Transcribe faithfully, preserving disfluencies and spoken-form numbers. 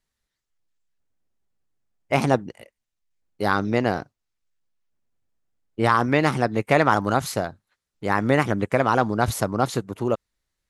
احنا ب... يا عمنا، يا عمنا احنا بنتكلم على منافسة. يا عمنا احنا بنتكلم على منافسة، منافسة بطولة.